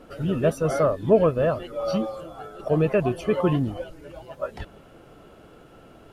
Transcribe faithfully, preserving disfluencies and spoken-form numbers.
Puis l'assassin Montrevert qui promettait de tuer Coligny.